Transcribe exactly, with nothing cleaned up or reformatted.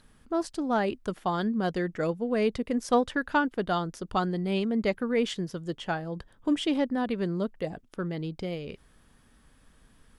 Most delight, the fond mother drove away to consult her confidants upon the name and decorations of the child, whom she had not even looked at for many days.